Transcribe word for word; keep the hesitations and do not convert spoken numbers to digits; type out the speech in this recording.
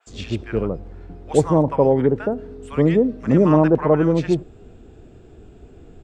шешіп бере алады. Осыны анықтап алу керек та. Содан кейін міне мынандай проблема